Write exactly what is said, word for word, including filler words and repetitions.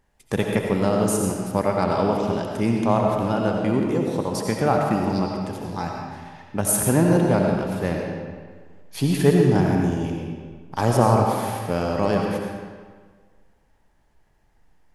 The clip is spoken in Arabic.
التركة كلها بس انك تتفرج على اول حلقتين تعرف المقلب بيقول ايه وخلاص، كده كده عارفين ان هما بيتفقوا معاه. بس خلينا نرجع للافلام. في فيلم يعني عايز اعرف آه، رأيك فيه.